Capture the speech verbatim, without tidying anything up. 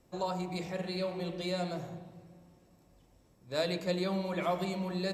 الله بحر يوم القيامة، ذلك اليوم العظيم الذي